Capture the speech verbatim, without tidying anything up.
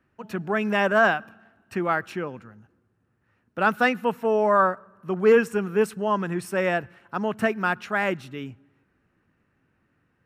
to bring that up to our children. But I'm thankful for the wisdom of this woman who said, I'm going to take my tragedy